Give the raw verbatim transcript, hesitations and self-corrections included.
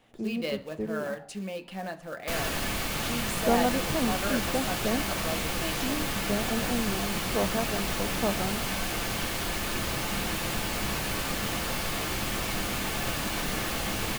pleaded with her to make Kenneth her heir. She said the cover is a subject of resignation.